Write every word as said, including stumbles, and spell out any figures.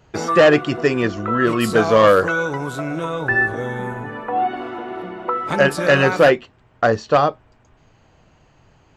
staticky thing is really bizarre. And, and it's like, I stop,